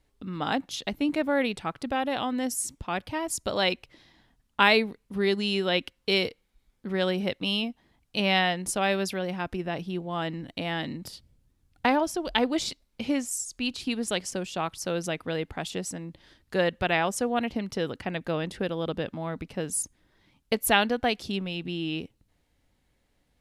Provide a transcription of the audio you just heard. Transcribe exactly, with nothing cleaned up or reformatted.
much. I think I've already talked about it on this podcast, but like I really like it really hit me. And so I was really happy that he won. And I also, I wish his speech, he was like so shocked. So it was like really precious and good. But I also wanted him to kind of go into it a little bit more, because it sounded like he maybe